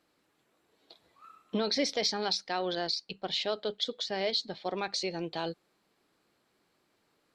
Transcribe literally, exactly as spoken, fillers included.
No existeixen les causes i per això tot succeeix de forma accidental.